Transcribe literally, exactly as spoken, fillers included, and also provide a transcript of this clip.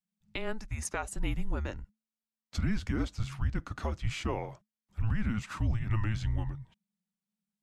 and these fascinating women. Today's guest is Rita Cocatti Shaw, and Rita is truly an amazing woman.